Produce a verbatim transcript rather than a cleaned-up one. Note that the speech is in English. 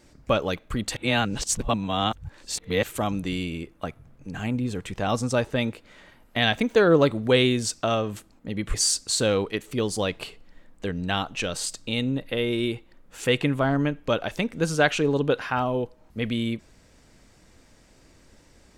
but like pretend from the like nineties or two thousands, I think. And I think there are like ways of maybe so it feels like they're not just in a fake environment, but I think this is actually a little bit how maybe